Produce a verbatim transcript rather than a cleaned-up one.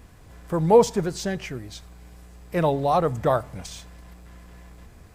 for most of its centuries in a lot of darkness.